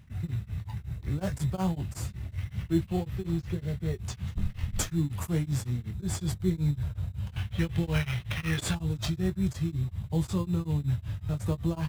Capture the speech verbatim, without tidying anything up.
Let's bounce before things get a bit too crazy. This has been your boy, Chaosology W T, also known as the Black